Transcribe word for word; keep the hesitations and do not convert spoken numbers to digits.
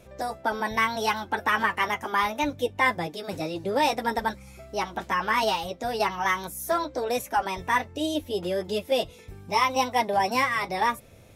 untuk pemenang yang pertama, karena kemarin kan kita bagi menjadi dua ya teman-teman. Yang pertama yaitu yang langsung tulis komentar di video giveaway, dan yang keduanya adalah